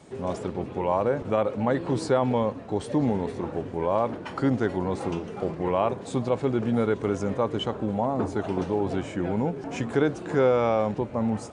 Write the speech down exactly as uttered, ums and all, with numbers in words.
noastre populare, dar mai cu seamă costumul nostru popular, cântecul nostru popular, sunt la fel de bine reprezentate și acum, în secolul douăzeci și unu, și cred că tot mai mulți